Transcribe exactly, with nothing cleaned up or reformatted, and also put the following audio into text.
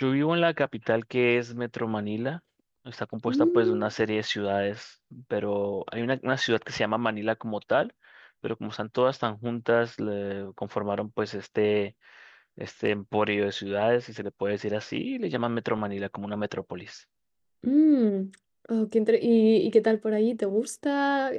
Yo vivo en la capital que es Metro Manila. Está compuesta pues de una Mm, serie de ciudades, pero hay una, una ciudad que se llama Manila como tal, pero como están todas tan juntas, le conformaron pues este, este emporio de ciudades, si se le puede decir así, y le llaman Metro Manila como una metrópolis. mm. Oh, qué inter- ¿Y, y qué tal por ahí? ¿Te gusta?